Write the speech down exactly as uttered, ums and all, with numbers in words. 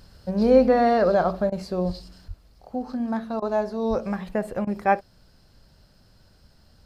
Nägel oder auch wenn ich so Kuchen mache oder so, mache ich das irgendwie gerade